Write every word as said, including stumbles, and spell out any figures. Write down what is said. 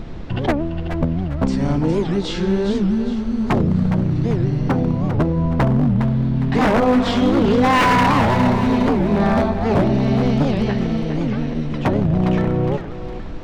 Tell me the truth. Don't you lie, my baby.